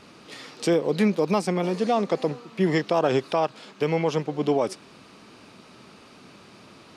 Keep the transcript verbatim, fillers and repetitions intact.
Це один, одна земельна ділянка, там пів гектара, гектар, де ми можемо побудуватися.